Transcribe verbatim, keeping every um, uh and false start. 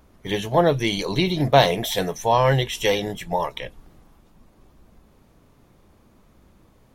It is one of the leading banks in the foreign exchange market.